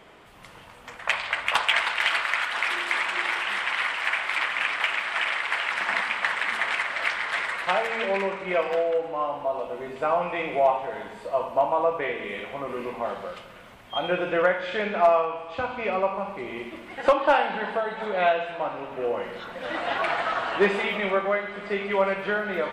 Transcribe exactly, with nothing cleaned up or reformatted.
Olotia o Mamala, the resounding waters of Mamala Bay in Honolulu Harbor, under the direction of Chucky Alapaki, sometimes referred to as Manu Boy. This evening we're going to take you on a journey of